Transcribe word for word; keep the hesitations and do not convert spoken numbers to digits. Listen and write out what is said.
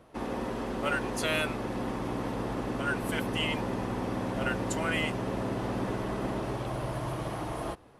one hundred ten, one hundred fifteen, one hundred twenty.